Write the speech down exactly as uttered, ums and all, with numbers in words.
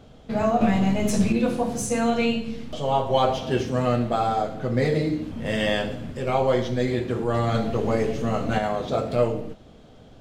Development, and it's a beautiful facility. So I've watched this run by committee, and it always needed to run the way it's run now. As I told